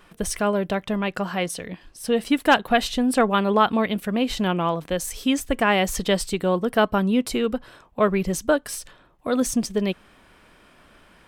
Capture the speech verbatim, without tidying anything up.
the scholar Doctor Michael Heiser. So if you've got questions or want a lot more information on all of this, he's the guy I suggest you go look up on YouTube, or read his books, or listen to the Naked